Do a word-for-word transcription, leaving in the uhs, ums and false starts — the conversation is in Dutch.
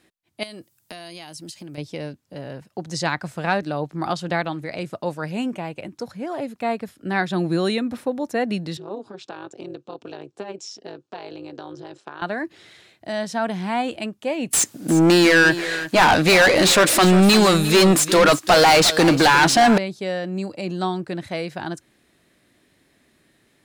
En uh, ja, het is misschien een beetje uh, op de zaken vooruitlopen. Maar als we daar dan weer even overheen kijken en toch heel even kijken naar zo'n William bijvoorbeeld, hè, die dus hoger staat in de populariteitspeilingen uh, dan zijn vader. Uh, zouden hij en Kate meer, ja, weer een soort van nieuwe wind door dat paleis kunnen blazen. Een beetje nieuw elan kunnen geven aan het